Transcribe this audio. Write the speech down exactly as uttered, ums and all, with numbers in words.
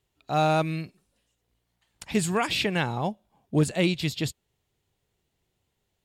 Um, his rationale was age is just